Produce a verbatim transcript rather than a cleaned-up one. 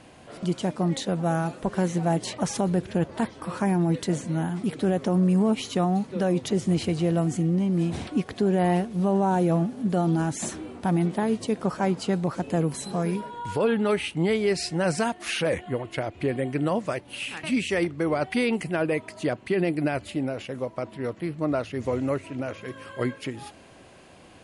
Dzieciakom trzeba pokazywać osoby, które tak kochają ojczyznę i które tą miłością do ojczyzny się dzielą z innymi i które wołają do nas: pamiętajcie, kochajcie bohaterów swoich. Wolność nie jest na zawsze, ją trzeba pielęgnować. Dzisiaj była piękna lekcja pielęgnacji naszego patriotyzmu, naszej wolności, naszej ojczyzny.